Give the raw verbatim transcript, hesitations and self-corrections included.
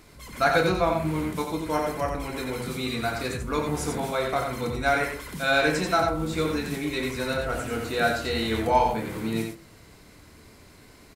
Dacă tot v-am făcut foarte, foarte multe mulțumiri în acest blog, o să vă mai fac în continuare. Recent am făcut și optzeci de mii de vizionări, fraților, ceea ce e wow pentru mine.